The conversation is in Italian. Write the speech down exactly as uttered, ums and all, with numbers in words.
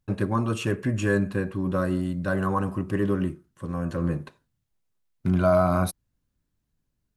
Quando c'è più gente, tu dai, dai una mano in quel periodo lì, fondamentalmente. Quindi la-